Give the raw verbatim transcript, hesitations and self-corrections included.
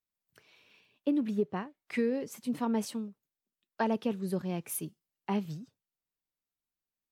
Et n'oubliez pas que c'est une formation à laquelle vous aurez accès à vie,